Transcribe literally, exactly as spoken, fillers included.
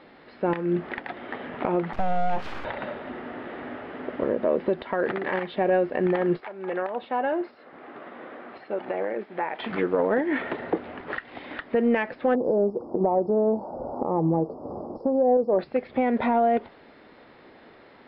some of the, what are those, the tartan eyeshadows, and then some mineral shadows. So there is that drawer. The next one is larger, um, like trios or six pan palettes.